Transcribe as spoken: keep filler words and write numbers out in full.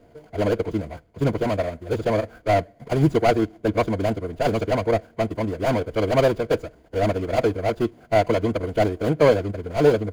abbiamo detto così non va, così non possiamo andare avanti. Adesso siamo da, all'inizio quasi del prossimo bilancio provinciale, non sappiamo ancora quanti fondi abbiamo e perciò dobbiamo avere certezza. Speriamo deliberata di trovarci uh, con la giunta provinciale di Trento e la giunta regionale e la giunta